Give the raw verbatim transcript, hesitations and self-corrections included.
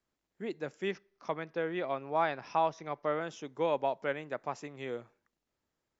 Read the fifth commentary on why and how Singaporeans should go about planning their passing here.